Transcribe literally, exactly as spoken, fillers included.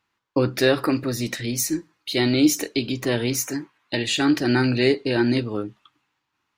Auteure-compositrice, pianiste et guitariste, elle chante en anglais et en hébreu.